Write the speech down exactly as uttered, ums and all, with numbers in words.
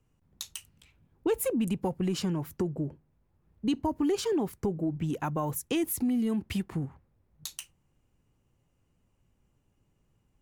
Wetin be the population of Togo? The population of Togo be about eight million people.